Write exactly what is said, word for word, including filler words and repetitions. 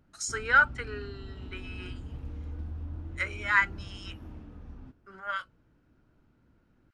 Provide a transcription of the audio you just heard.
الشخصيات اللي يعني